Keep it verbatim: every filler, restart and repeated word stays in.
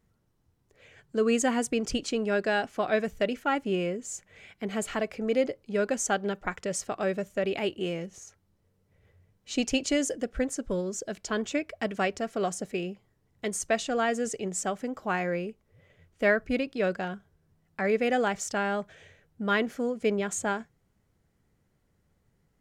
Louisa has been teaching yoga for over thirty-five years and has had a committed yoga sadhana practice for over thirty-eight years. She teaches the principles of Tantric Advaita philosophy and specializes in self-inquiry, therapeutic yoga, Ayurveda lifestyle, mindful vinyasa,